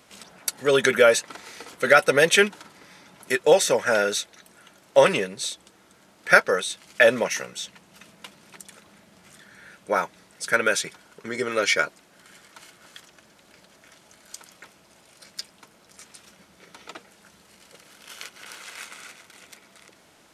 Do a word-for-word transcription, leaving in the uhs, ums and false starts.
Really good, guys. Forgot to mention, it also has onions, peppers, and mushrooms. Wow, it's kind of messy. Let me give it another shot.